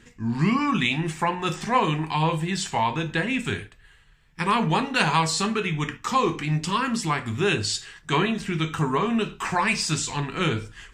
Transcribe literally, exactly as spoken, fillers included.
ruling from the throne of his father David. And I wonder how somebody would cope in times like this, going through the corona crisis on earth,